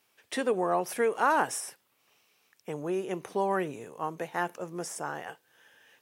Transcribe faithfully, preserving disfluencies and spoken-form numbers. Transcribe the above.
to the world through us. And we implore you on behalf of Messiah